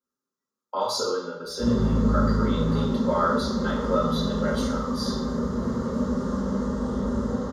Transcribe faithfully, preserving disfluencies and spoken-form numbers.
Also in the vicinity are Korean-themed bars, nightclubs, and restaurants.